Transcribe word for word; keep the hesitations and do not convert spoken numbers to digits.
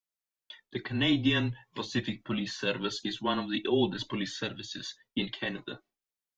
The Canadian Pacific Police Service is one of the oldest police services in Canada.